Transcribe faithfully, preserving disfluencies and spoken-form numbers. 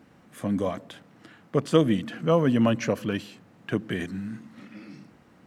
von Gott. But so weit, wollen wir gemeinschaftlich zu beten.